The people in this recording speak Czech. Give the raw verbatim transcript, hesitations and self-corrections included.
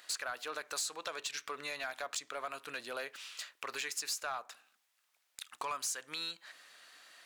zkrátil, tak ta sobota večer už pro mě je nějaká příprava na tu neděli, protože chci vstát kolem sedmí,